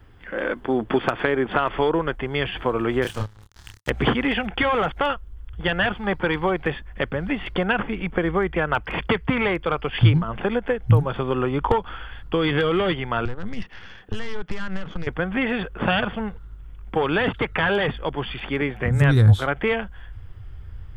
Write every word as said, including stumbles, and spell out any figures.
που, που θα, φέρει, θα αφορούν τη μείωση της φορολογίας των επιχειρήσεων και όλα αυτά για να έρθουν οι περιβόητες επενδύσεις και να έρθει η περιβόητη ανάπτυξη. Και τι λέει τώρα το σχήμα, αν θέλετε, το μεθοδολογικό, το ιδεολόγημα λέμε εμείς, λέει ότι αν έρθουν οι επενδύσεις θα έρθουν πολλές και καλές, όπως ισχυρίζεται η Νέα Δημοκρατία,